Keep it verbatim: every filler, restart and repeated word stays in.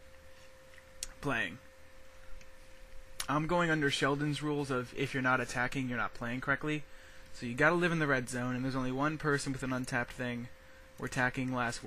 playing. I'm going under Sheldon's rules of if you're not attacking, you're not playing correctly. So you gotta live in the red zone, and there's only one person with an untapped thing. We're attacking last